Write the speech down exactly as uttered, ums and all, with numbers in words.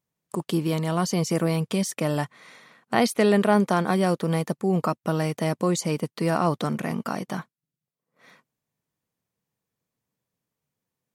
Kukivien ja lasinsirujen keskellä, väistellen rantaan ajautuneita puunkappaleita ja poisheitettyjä autonrenkaita.